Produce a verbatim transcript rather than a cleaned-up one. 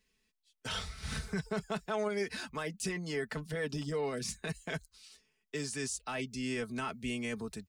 I want to, my tenure compared to yours is this idea of not being able to